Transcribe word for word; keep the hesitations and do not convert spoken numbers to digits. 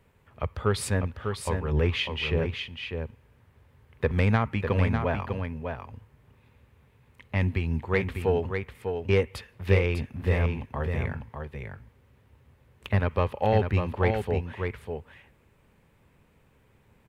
a person, a, person, a relationship, a relationship that may not be, going, not well, be going well, and being grateful, and being grateful it, they, it, them, they, are, them there. are there. And above all, and above being, grateful, all being grateful